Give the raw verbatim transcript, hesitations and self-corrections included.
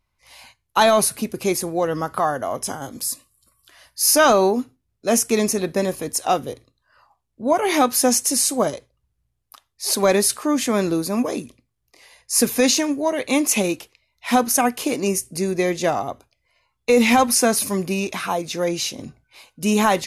I also keep a case of water in my car at all times. So let's get into the benefits of it. Water helps us to sweat. Sweat is crucial in losing weight. Sufficient water intake helps our kidneys do their job. It helps us from dehydration. Dehydration